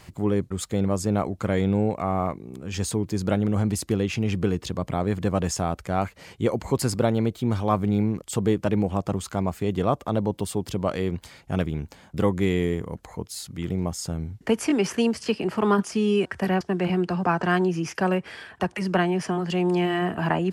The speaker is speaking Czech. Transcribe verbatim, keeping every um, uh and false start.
kvůli ruské invazi na Ukrajinu a že jsou ty zbraně mnohem vyspělejší, než byly třeba právě v devadesátkách. Je obchod se zbraněmi tím hlavním, co by tady mohla ta ruská mafie dělat, anebo to jsou třeba i, já nevím, drogy, obchod s bílým masem? Teď si myslím z těch informací, které jsme během toho pátrání získali, tak ty zbraně samozřejmě hrají